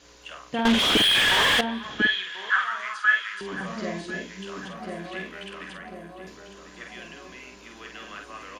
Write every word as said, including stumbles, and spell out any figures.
If you knew me, you would know my father